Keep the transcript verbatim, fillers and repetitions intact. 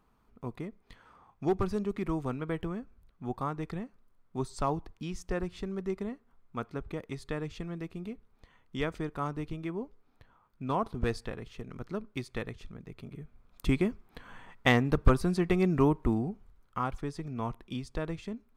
Okay, वो person जो कि रो वन में बैठे हुए हैं वो कहाँ देख रहे हैं, वो साउथ ईस्ट डायरेक्शन में देख रहे हैं, मतलब क्या इस डायरेक्शन में देखेंगे, या फिर कहाँ देखेंगे वो नॉर्थ वेस्ट डायरेक्शन में, मतलब इस डायरेक्शन में देखेंगे, ठीक है। And the person sitting in row to are facing north east direction,